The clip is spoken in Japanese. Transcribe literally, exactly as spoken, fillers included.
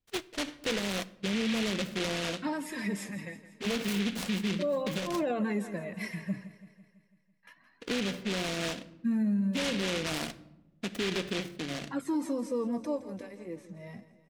カップの飲み物ですね。あ、そうですね。もちもち。そう、コーラはないですかね。いいですね。うん。糖分が補給できるしね。あ、そうそうそう、もう糖分大事ですね。